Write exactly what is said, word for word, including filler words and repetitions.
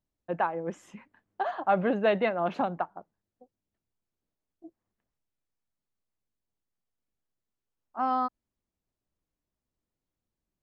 来打游戏，而不是在电脑上打。嗯，